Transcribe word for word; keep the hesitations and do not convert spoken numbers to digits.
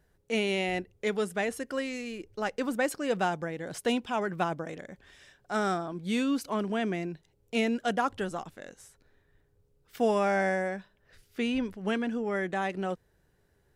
And it was basically like it was basically a vibrator, a steam-powered vibrator, um, used on women in a doctor's office for fem- women who were diagnosed